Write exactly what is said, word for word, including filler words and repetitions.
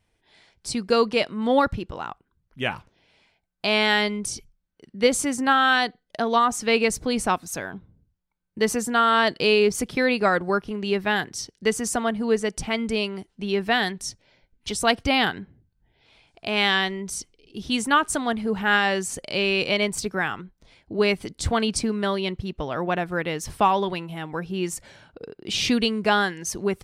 to go get more people out. Yeah. And this is not a Las Vegas police officer. This is not a security guard working the event. This is someone who is attending the event, just like Dan. And he's not someone who has a an Instagram with twenty-two million people or whatever it is following him, where he's shooting guns with